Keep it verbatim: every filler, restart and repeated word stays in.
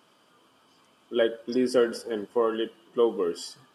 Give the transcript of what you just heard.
Like lizards and four-leaf clovers.